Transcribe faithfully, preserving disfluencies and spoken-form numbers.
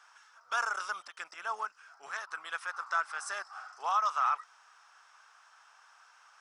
برر ذمتك انت الاول وهات الملفات نتاع الفساد وعرضها على